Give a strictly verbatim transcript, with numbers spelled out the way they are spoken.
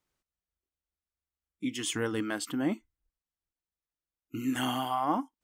You just really missed me? No?